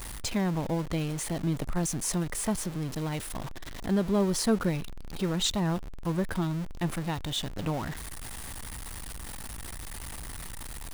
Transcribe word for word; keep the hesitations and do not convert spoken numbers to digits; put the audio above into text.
terrible old days that made the present so excessively delightful, and the blow was so great, he rushed out, overcome, and forgot to shut the door.